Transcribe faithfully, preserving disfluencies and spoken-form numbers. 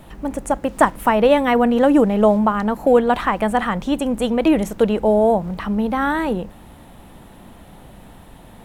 มันจะจะไปจัดไฟได้ยังไงวันนี้เราอยู่ในโรงพยาบาลนะคุณเราถ่ายกันสถานที่จริงๆไม่ได้อยู่ในสตูดิโอมันทำไม่ได้